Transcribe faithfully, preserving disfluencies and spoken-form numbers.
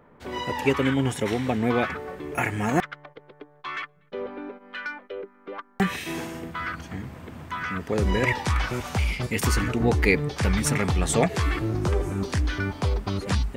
Aquí ya tenemos nuestra bomba nueva armada. Sí, como pueden ver, este es el tubo que también se reemplazó. Sí,